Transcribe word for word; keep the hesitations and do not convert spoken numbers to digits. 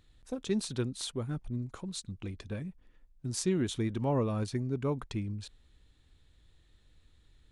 Such incidents were happening constantly today, and seriously demoralizing the dog teams.